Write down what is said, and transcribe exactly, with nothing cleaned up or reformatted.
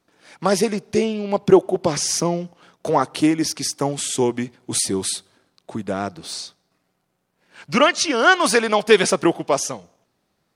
mas Ele tem uma preocupação com aqueles que estão sob os seus cuidados. Durante anos Ele não teve essa preocupação.